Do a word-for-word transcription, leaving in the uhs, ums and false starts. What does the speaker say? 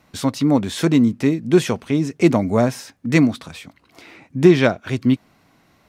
Sentiment de solennité, de surprise et d'angoisse, démonstration. Déjà rythmique,